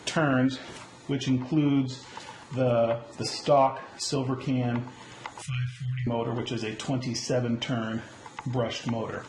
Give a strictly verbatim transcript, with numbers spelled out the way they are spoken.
turns, which includes the, the stock Silvercan five forty motor, which is a twenty-seven turn brushed motor.